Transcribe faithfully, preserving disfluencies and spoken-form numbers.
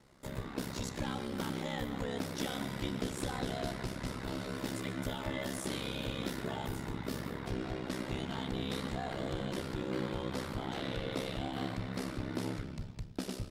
She's crowding my head with junkie desire. It's Victoria's Secret, and I need her to fuel the fire.